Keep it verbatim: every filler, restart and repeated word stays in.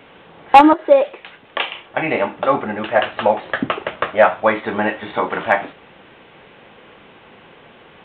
Almost six. I need to um, open a new pack of smokes. Yeah, wasted a minute just to open a pack of